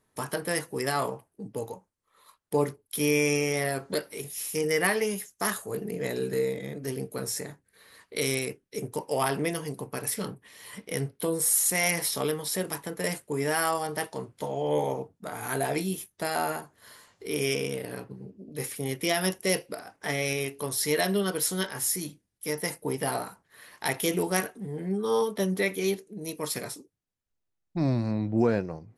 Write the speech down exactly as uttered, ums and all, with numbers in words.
bastante descuidado un poco, porque bueno, en general es bajo el nivel de delincuencia, eh, en co- o al menos en comparación. Entonces solemos ser bastante descuidados, andar con todo a la vista. eh, Definitivamente, eh, considerando una persona así, que es descuidada, ¿a qué lugar no tendría que ir ni por si acaso? Mm, bueno.